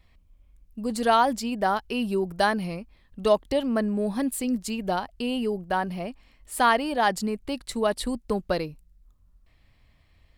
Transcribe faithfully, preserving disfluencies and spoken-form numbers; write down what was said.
ਗੁਜਰਾਲ ਜੀ ਦਾ ਇਹ ਯੋਗਦਾਨ ਹੈ, ਡਾਕਟਰ ਮਨਮੋਹਨ ਸਿੰਘ ਜੀ ਦਾ ਇਹ ਯੋਗਦਾਨ ਹੈ, ਸਾਰੇ ਰਾਜਨੀਤਿਕ ਛੂਆਛੂਤ ਤੋਂ ਪਰੇ।